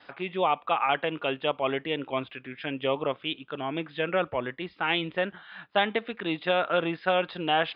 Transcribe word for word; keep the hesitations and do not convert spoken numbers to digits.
बाकी जो आपका art and culture, polity and constitution, geography, economics, general polity, science and scientific research, national